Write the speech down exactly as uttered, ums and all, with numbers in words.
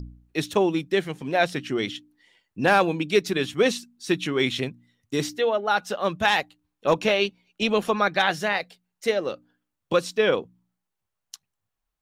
is totally different from that situation. Now, when we get to this risk situation, there's still a lot to unpack, okay? Even for my guy, Zach Taylor. But still,